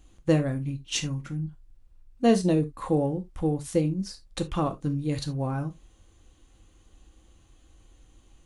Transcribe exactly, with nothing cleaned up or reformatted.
They're only children. There's no call, poor things, to part them yet awhile.